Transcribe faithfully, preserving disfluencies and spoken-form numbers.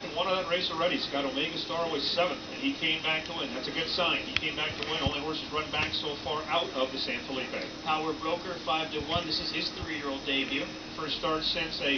Won that race already. Scott Omega Star was seventh, and he came back to win. That's a good sign. He came back to win. Only horses run back so far out of the San Felipe. Power Broker, five to one. This is his three-year-old debut. First start since a